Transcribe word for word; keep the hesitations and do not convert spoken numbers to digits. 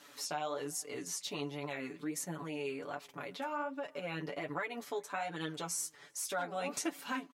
lifestyle is is changing. I recently left my job and am writing full time, and I'm just struggling to find